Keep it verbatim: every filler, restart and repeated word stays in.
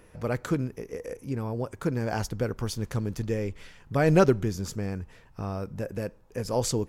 But I couldn't, you know, I couldn't have asked a better person to come in today by another businessman uh, that that is also